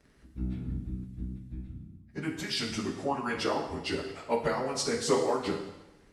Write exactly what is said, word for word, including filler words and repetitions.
In addition to the quarter-inch output jack, a balanced X L R jack,